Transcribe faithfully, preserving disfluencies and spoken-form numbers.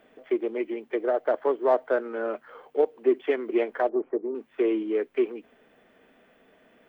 de mediu integrat a fost luată în opt decembrie în cadrul ședinței tehnice